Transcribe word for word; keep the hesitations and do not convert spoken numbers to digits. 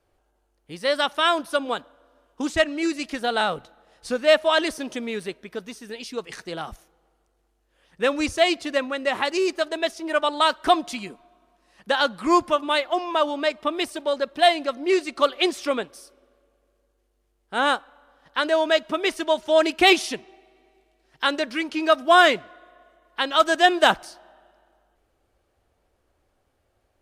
He says, I found someone who said music is allowed. So therefore I listen to music because this is an issue of ikhtilaf. Then we say to them, when the hadith of the Messenger of Allah come to you, that a group of my ummah will make permissible the playing of musical instruments. Huh? And they will make permissible fornication and the drinking of wine and other than that.